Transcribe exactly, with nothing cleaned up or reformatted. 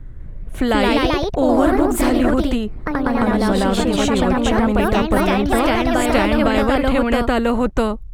Flight overbook झाली होती. शेवटच्या मिनिटापर्यंत स्टँड बाय वर ठेवण्यात आलं होतं.